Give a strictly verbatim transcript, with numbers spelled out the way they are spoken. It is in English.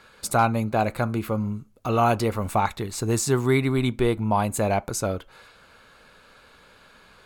understanding that it can be from a lot of different factors. So this is a really, really big mindset episode.